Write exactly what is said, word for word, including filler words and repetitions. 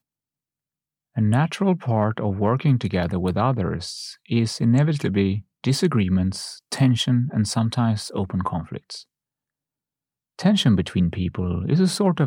A natural part of working together with others is inevitably disagreements, tension, and sometimes open conflicts. Tension between people is a sort of